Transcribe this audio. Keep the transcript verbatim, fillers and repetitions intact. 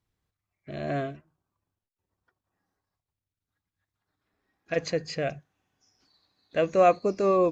हाँ, अच्छा अच्छा। तब तो आपको तो